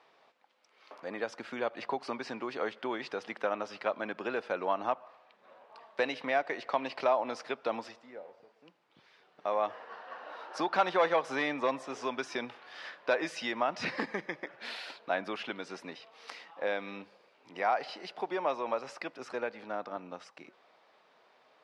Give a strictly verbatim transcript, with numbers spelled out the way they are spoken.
Wenn ihr das Gefühl habt, ich gucke so ein bisschen durch euch durch, das liegt daran, dass ich gerade meine Brille verloren habe. Wenn ich merke, ich komme nicht klar ohne Skript, dann muss ich die hier aufsetzen. Aber so kann ich euch auch sehen, sonst ist es so ein bisschen, da ist jemand. Nein, so schlimm ist es nicht. Ähm, ja, ich, ich probiere mal so, weil das Skript ist relativ nah dran, das geht.